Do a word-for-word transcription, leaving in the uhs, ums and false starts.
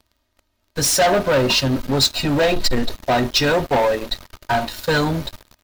The celebration was curated by Joe Boyd and filmed